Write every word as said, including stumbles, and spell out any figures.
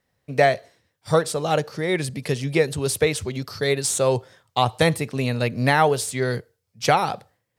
that hurts a lot of creators because you get into a space where you created so authentically and like now it's your job.